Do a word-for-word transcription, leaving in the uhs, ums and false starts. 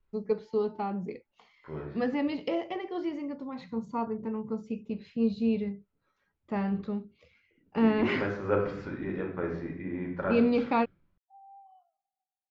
do que a pessoa está a dizer. Pois. Mas é, mesmo, é, é naqueles dias em que eu estou mais cansada, então não consigo tipo, fingir tanto. E, uh, e começas a perceber, e, e, e, e, e a minha cara